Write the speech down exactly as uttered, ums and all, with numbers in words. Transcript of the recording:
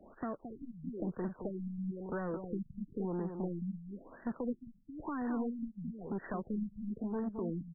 felt like simply staying in the road and teaching in this way. And for the first time, we felt him briefly.